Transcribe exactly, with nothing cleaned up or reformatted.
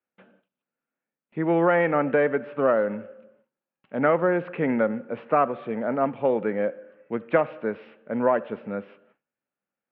He will reign on David's throne and over his kingdom, establishing and upholding it with justice and righteousness